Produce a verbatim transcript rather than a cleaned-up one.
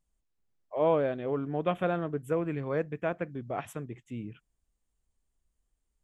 اه يعني هو الموضوع فعلا لما بتزود الهوايات بتاعتك بيبقى احسن بكتير.